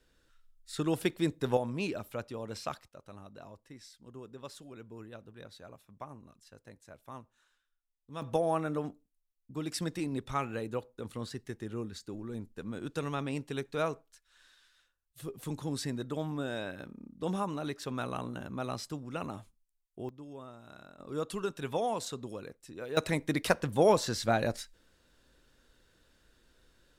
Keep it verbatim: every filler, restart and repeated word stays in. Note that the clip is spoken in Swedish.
Så då fick vi inte vara med för att jag hade sagt att han hade autism. Och då, det var så det började. Då blev jag så jävla förbannad. Så jag tänkte så här, fan, de här barnen, de går liksom inte in i paraidrotten för de sitter i rullstol och inte. Utan de här med intellektuellt funktionshinder, de, de hamnar liksom mellan, mellan stolarna. Och, då, och jag trodde inte det var så dåligt. Jag, jag tänkte det kan inte vara så i Sverige att